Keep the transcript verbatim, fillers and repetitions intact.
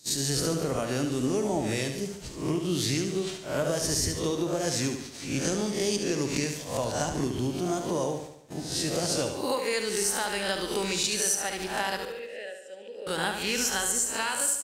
Vocês estão trabalhando normalmente, produzindo para abastecer todo o Brasil. Então não tem pelo que faltar produto na atual situação. O governo do estado ainda adotou medidas para evitar a proliferação do coronavírus nas estradas